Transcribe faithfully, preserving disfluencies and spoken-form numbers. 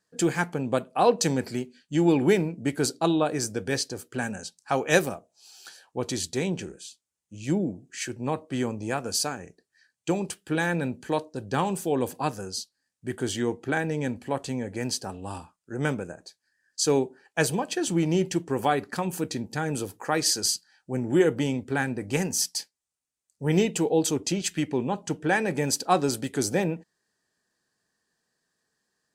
to happen, but ultimately you will win because Allah is the best of planners. However, what is dangerous, you should not be on the other side. Don't plan and plot the downfall of others because you're planning and plotting against Allah. Remember that. So, as much as we need to provide comfort in times of crisis when we're being planned against, we need to also teach people not to plan against others, because then